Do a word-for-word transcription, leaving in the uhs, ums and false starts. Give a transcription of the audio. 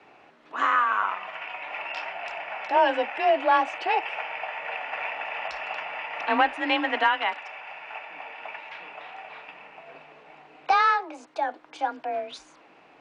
Wow. That was a good last trick. And what's the name of the dog act? Dogs Jump Jumpers.